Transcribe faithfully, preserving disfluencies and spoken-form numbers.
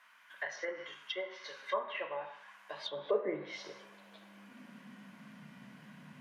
à celle de Jess Ventura par son populisme.